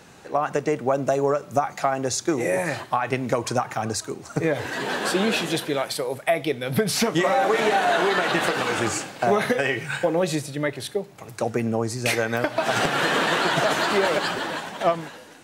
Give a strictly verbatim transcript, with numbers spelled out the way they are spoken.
like they did when they were at that kind of school. Yeah. I didn't go to that kind of school. Yeah. So you should just be, like, sort of egging them and stuff yeah, like that. Yeah, we, uh, we make different noises. Uh, what noises did you make at school? Probably gobbing noises, I don't know. Yeah. Um,